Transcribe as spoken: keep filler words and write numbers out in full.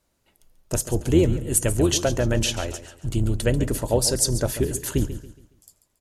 Das Problem ist der Wohlstand der Menschheit, und die notwendige Voraussetzung dafür ist Frieden.